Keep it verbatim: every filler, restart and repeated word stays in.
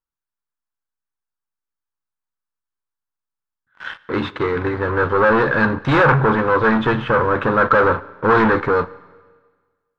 Y que le dicen, me fue en tier, cocinó ceviche de chicharrón aquí en la casa. Uy, le quedó